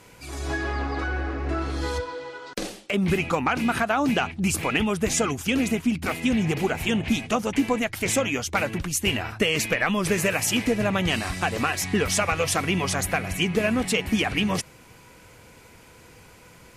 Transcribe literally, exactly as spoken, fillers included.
En Bricomart Majadahonda disponemos de soluciones de filtración y depuración y todo tipo de accesorios para tu piscina. Te esperamos desde las siete de la mañana. Además, los sábados abrimos hasta las diez de la noche y abrimos